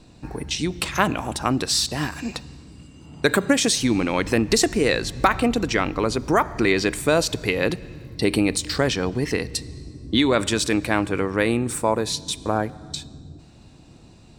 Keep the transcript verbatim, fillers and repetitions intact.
language you cannot understand. The capricious humanoid then disappears back into the jungle as abruptly as it first appeared, taking its treasure with it. You have just encountered a rainforest sprite.